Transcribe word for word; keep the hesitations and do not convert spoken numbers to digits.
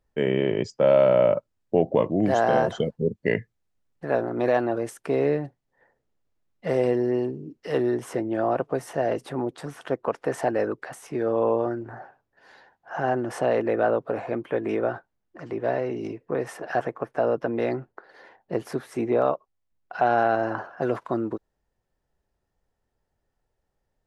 Eh, está poco a gusto, o Claro, sea, ¿por qué? claro, mira, ¿no ves que el, el señor pues ha hecho muchos recortes a la educación? Ah, nos ha elevado, por ejemplo, el IVA, el IVA y pues ha recortado también el subsidio a, a los combustibles.